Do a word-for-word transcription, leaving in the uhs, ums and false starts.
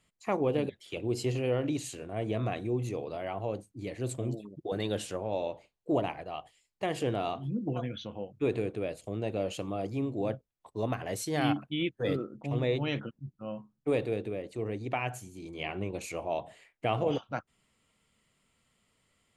泰国这个铁路其实历史呢也蛮悠久的，然后也是从英哦，国那个时候过来的。但是呢，英国那个时候，对对对，从那个什么英国和马来西亚，第一第一对，次工成为，工业革命的时候，对对对，就是一八几几年那个时候。然后呢，哇，那